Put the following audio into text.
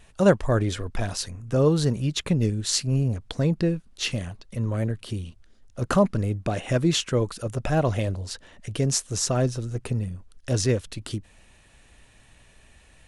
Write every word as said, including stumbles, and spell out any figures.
Other parties were passing, those in each canoe singing a plaintive chant in minor key, accompanied by heavy strokes of the paddle handles against the sides of the canoe, as if to keep